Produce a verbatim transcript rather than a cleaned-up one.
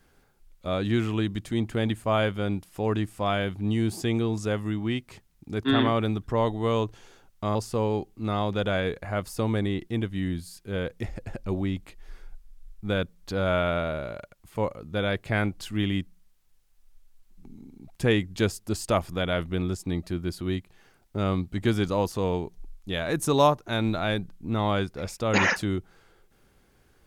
uh, usually between twenty-five and forty-five new singles every week that mm. come out in the prog world. Also, now that I have so many interviews uh, a week, that uh, for that I can't really take just the stuff that I've been listening to this week, um, because it's also yeah it's a lot, and I now I, I started to